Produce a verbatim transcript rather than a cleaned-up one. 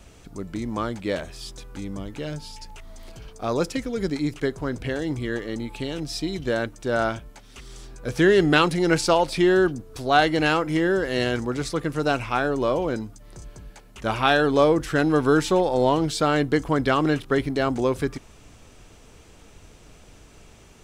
would be my guest. Be my guest. Uh, let's take a look at the E T H Bitcoin pairing here, and you can see that uh, Ethereum mounting an assault here, flagging out here, and we're just looking for that higher low, and the higher low trend reversal alongside Bitcoin dominance breaking down below fifty.